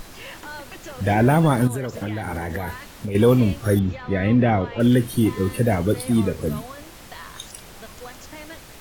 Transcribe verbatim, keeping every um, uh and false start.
Da alama an zira ƙwallo a raga mai launin fari yayin da ƙwallo ke ɗauke da baƙi da fari.